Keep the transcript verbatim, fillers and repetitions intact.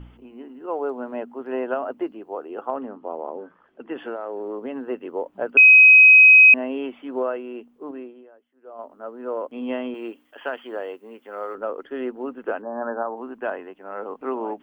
ဒီကဝဲဝင်မဲ့ကိုယ်စားလှယ်လောင်းအစ်စ်တွေပေါ့လေအဟောင်းနေမပါပါဘူးအစ်စ်ဆိုတာဟိုမင်းအစ်စ်တွေပေါ့အဲနိုင်ငံရေးစီးပွားရေးဥပဒေရေးရှုထောင့်နောက်ပြီးတော့ငြိမ်းချမ်းရေးအစရှိတာတွေဒီနေ့ကျွန်တော်တို့တော့အထွေထွေဘုဒ္ဓတာနိုင်ငံတကာဘုဒ္ဓတာတွေလည်းကျွန်တော်တို့သူတို့